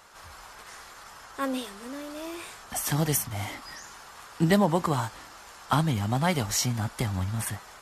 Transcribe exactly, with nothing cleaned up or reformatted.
雨やまないね。そうですね。でも僕は雨やまないでほしいなって思います。